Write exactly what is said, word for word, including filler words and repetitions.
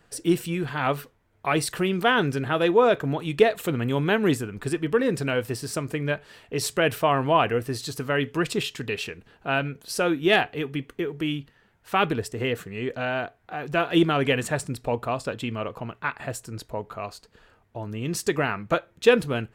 if you have ice cream vans and how they work and what you get from them and your memories of them, because it'd be brilliant to know if this is something that is spread far and wide or if it's just a very British tradition. Um, so yeah, it would be it would be fabulous to hear from you. Uh, uh, that email again is hestonspodcast at gmail dot com and at hestonspodcast on the Instagram. But gentlemen,